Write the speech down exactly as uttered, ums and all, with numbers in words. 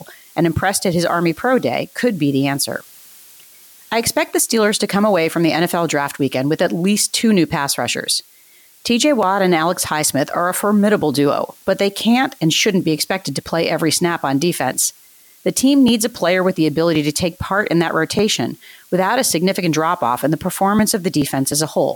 and impressed at his Army Pro Day could be the answer. I expect the Steelers to come away from the N F L draft weekend with at least two new pass rushers. T J Watt and Alex Highsmith are a formidable duo, but they can't and shouldn't be expected to play every snap on defense. The team needs a player with the ability to take part in that rotation without a significant drop-off in the performance of the defense as a whole.